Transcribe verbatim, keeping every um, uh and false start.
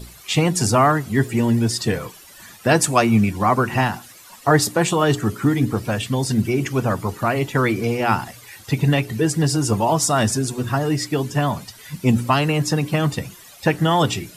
Chances are you're feeling this too. That's why you need Robert Half. Our specialized recruiting professionals engage with our proprietary A I to connect businesses of all sizes with highly skilled talent in finance and accounting, technology,